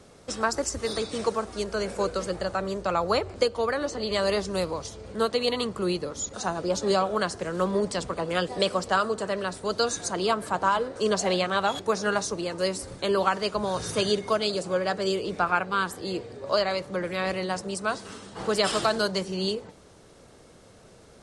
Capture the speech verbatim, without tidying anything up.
Más del setenta y cinco por ciento de fotos del tratamiento a la web te cobran los alineadores nuevos, no te vienen incluidos. O sea, había subido algunas, pero no muchas, porque al final me costaba mucho hacerme las fotos, salían fatal y no se veía nada, pues no las subía. Entonces, en lugar de como seguir con ellos, volver a pedir y pagar más y otra vez volverme a ver en las mismas, pues ya fue cuando decidí